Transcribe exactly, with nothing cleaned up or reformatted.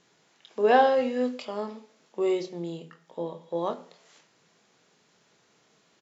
Will you come with me or what?